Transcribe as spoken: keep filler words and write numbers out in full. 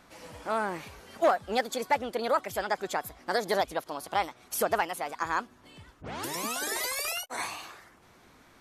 Ой. О, у меня тут через пять минут тренировка, все, надо отключаться. Надо же держать тебя в тонусе, правильно? Все, давай, на связи, ага.